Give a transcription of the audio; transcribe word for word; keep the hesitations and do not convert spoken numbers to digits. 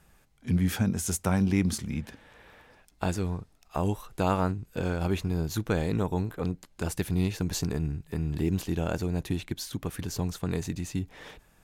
Inwiefern ist es dein Lebenslied? Also auch daran äh, habe ich eine super Erinnerung und das definiere ich so ein bisschen in, in Lebenslieder. Also natürlich gibt es super viele Songs von A C D C,